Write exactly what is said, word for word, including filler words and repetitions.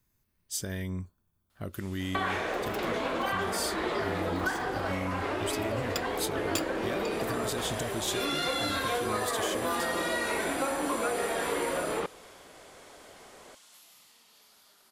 saying, how can we take part in this and have you hosting it here? So, yeah, the conversation definitely shifted and continues to shift.